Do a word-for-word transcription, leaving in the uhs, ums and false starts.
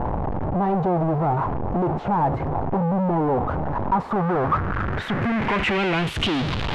Niger River, Lake Chad, Ogbomoro, Aso Rock, Supreme Cultural Landscape,